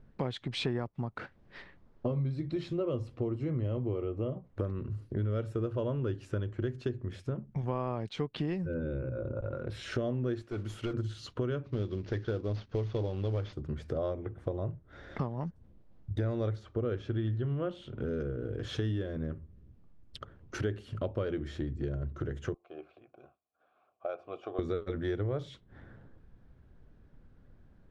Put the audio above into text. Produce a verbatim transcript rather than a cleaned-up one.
başka bir şey yapmak. Ama müzik dışında ben sporcuyum ya bu arada. Ben üniversitede falan da iki sene kürek çekmiştim. Vay, çok iyi. Ee, şu anda işte bir süredir spor yapmıyordum. Tekrardan spor salonunda başladım işte ağırlık falan. Tamam. Genel olarak spora aşırı ilgim var. Ee, şey yani kürek apayrı bir şeydi ya. Kürek çok keyifliydi. Hayatımda çok özel bir yeri var.